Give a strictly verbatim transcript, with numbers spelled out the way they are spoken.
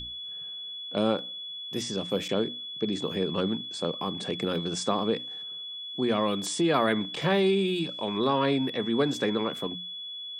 Uh, this is our first show. Billy's not here at the moment, so I'm taking over the start of it. We are on C R M K online every Wednesday night from